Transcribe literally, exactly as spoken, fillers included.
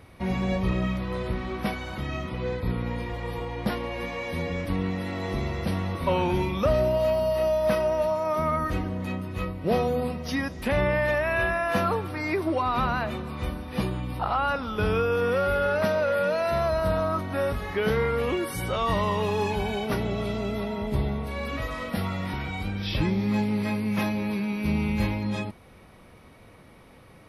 Oh Lord, won't you tell me why I love the girl so? She